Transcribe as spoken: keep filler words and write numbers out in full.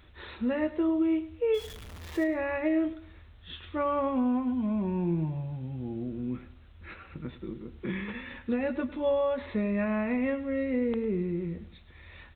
Let the weak say I am strong. That's stupid. Let the poor say I am rich.